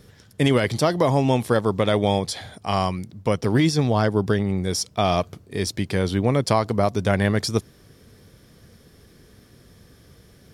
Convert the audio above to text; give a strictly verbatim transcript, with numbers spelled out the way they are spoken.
Anyway, I can talk about Home Alone forever, but I won't. Um, but the reason why we're bringing this up is because we want to talk about the dynamics of the